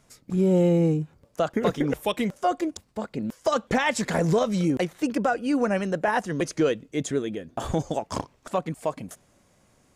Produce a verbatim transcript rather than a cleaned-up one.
Yay. Fuck, fucking, fucking, fucking, fucking, fuck, Patrick, I love you. I think about you when I'm in the bathroom. It's good. It's really good. Fucking, fucking.